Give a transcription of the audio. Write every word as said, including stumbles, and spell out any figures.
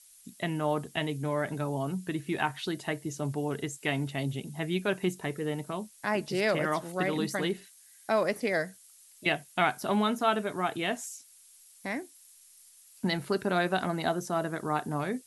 and nod and ignore it and go on. But if you actually take this on board, it's game changing. Have you got a piece of paper there, Nicole? I do. Just tear it's off right the loose front... leaf. Oh, it's here. Yeah. All right. So on one side of it, write yes. Okay. And then flip it over, and on the other side of it, write no.